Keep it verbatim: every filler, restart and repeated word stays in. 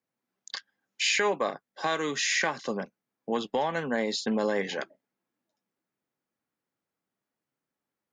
Shobha Purushothaman was born and raised in Malaysia.